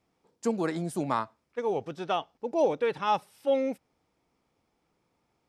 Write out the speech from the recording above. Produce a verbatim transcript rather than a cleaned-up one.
中国的因素吗？这个我不知道，不过我对他封